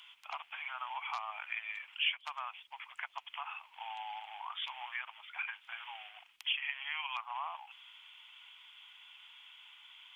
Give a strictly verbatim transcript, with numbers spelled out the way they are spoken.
ardaygana waxa shaqadaas qofka ka qabta oo asagoo yar maskaxdiisa inuu jiheeyo la rabaa